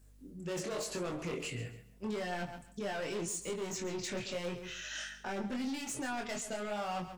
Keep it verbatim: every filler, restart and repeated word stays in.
there's lots to unpick here. Yeah, yeah, it is. It is really tricky, um, but at least now I guess there are